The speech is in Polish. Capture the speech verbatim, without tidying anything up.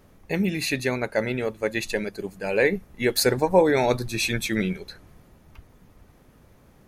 Emil siedział na kamieniu o dwadzieścia metrów dalej i obserwował ją od dziesięciu minut.